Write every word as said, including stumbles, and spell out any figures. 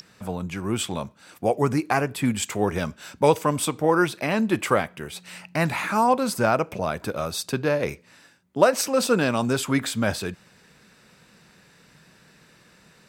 in Jerusalem? What were the attitudes toward him, both from supporters and detractors? And how does that apply to us today? Let's listen in on this week's message.